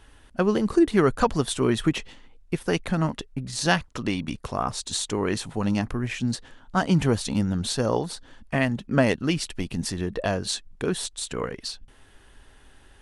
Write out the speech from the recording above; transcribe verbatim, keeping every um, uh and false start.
I will include here a couple of stories which, if they cannot exactly be classed as stories of warning apparitions, are interesting in themselves, and may at least be considered as ghost stories.